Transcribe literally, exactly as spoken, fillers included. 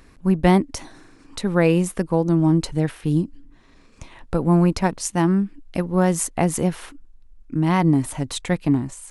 We bent to raise the golden one to their feet, but when we touched them, it was as if madness had stricken us.